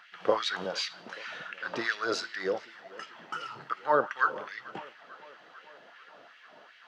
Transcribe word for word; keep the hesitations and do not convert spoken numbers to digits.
proposing this. A deal is a deal. But more importantly,